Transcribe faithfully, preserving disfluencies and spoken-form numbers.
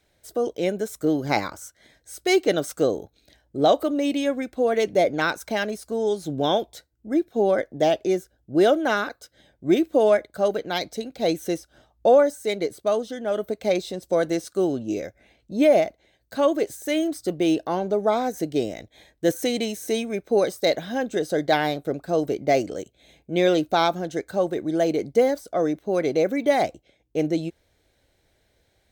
in the schoolhouse. Speaking of school, local media reported that Knox County schools won't report, that is, will not report COVID nineteen cases or send exposure notifications for this school year. Yet, COVID seems to be on the rise again. The C D C reports that hundreds are dying from COVID daily. Nearly five hundred COVID-related deaths are reported every day in the U S